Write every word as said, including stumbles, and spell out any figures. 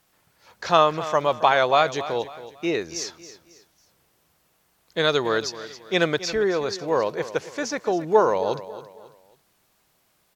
come from a biological is. In other words, in a materialist world, if the physical world